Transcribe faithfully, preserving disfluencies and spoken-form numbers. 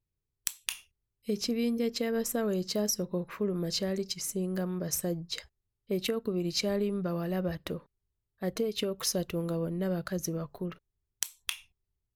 Ekibinja ky'abasawo ekyasooka okufuluma kyali kisingamu basajja, ekyokubiri kyalimu bawala bato, ate ekyokusatu nga bonna bakazi bakulu.